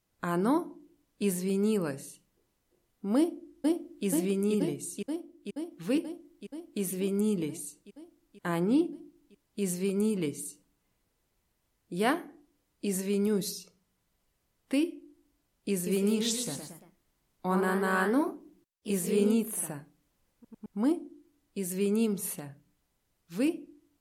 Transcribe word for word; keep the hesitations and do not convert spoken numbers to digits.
Оно извинилось. Мы, мы извинились. Вы извинились. Они извинились. Я извинюсь. Ты извинишься. Он, она, оно извинится. Мы извинимся. Вы